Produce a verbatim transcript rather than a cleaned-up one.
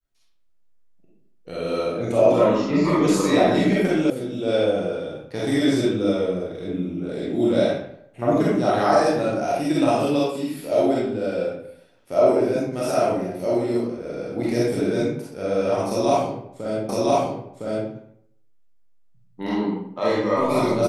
آه، انت ادرى مش مني، ممكن بص يعني يمكن في ال في الكاتيجوريز الاولى احنا ممكن يعني عادي، احنا اكيد اللي هنغلط فيه في اول في اول ايفنت مثلا، او يعني في اول ويك اند في الايفنت هنصلحه، فاهم؟ هنصلحه، فاهم؟ مم. ايوه، فاهم قصدك.